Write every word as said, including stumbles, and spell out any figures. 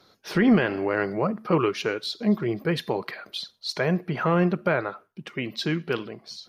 Three men wearing white polo shirts and green baseball caps stand behind a banner between two buildings.